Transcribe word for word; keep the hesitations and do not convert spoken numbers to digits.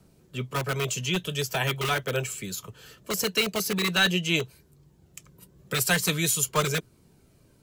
de, propriamente dito, de estar regular perante o fisco. Você tem possibilidade de prestar serviços, por exemplo,